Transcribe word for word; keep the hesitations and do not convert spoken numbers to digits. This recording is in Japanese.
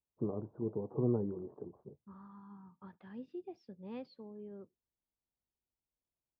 のある仕事は取らないようにしてますね。ああ、あ、大事ですね、そういう